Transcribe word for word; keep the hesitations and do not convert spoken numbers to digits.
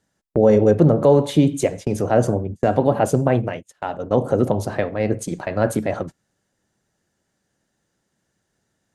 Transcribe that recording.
我也我也不能够去讲清楚它是什么名字啊。不过它是卖奶茶的，然后可是同时还有卖一个鸡排，那鸡排很